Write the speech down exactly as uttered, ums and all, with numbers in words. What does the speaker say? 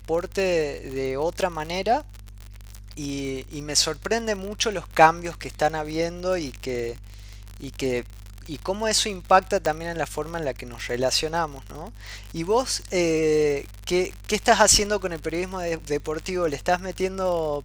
comporte de otra manera y, y me sorprende mucho los cambios que están habiendo y que y que y cómo eso impacta también en la forma en la que nos relacionamos, ¿no? Y vos, eh, ¿qué, qué estás haciendo con el periodismo de, deportivo? ¿Le estás metiendo